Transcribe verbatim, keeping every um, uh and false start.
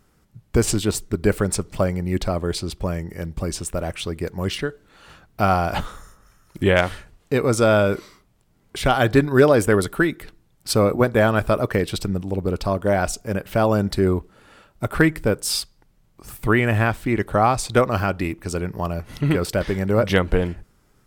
this is just the difference of playing in Utah versus playing in places that actually get moisture. Uh, yeah. It was a shot. I didn't realize there was a creek. So it went down. I thought, okay, it's just in the little bit of tall grass, and it fell into a creek that's three and a half feet across. I don't know how deep because I didn't want to go stepping into it. Jump in.